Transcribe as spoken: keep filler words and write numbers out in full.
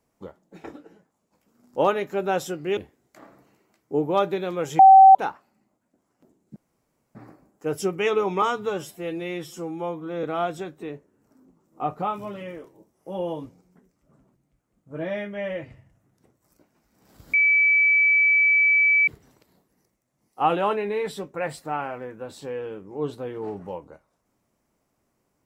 Oni kada su bili u godinama života, kad su bili u mladosti, nisu mogli rađati, a kamoli u vreme. Ali oni nisu prestajali da se uzdaju u Boga.